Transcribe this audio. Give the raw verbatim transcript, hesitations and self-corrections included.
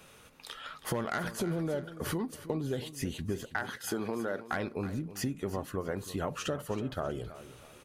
Von achtzehnhundertfünfundsechzig bis achtzehnhunderteinundsiebzig war Florenz die Hauptstadt von Italien.